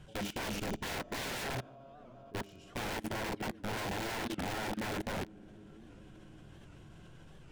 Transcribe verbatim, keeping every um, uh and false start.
discussion about that versus twenty-five through twenty-one, nine, twenty-five.